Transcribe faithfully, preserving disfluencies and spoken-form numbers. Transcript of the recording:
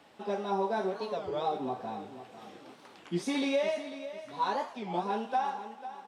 करना होगा रोटी का बुरा और मकान। इसीलिए भारत की महानता